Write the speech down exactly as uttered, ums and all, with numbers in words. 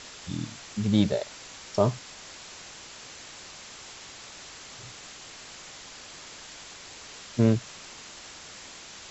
جديدة يعني. صح؟ مم.